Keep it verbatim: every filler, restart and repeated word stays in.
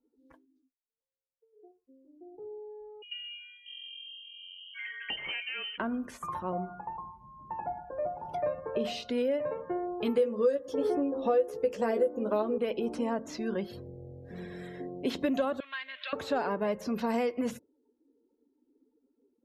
Angstraum. Ich stehe in dem rötlichen, holzbekleideten Raum der E T H Zürich. Ich bin dort, um meine Doktorarbeit zum Verhältnis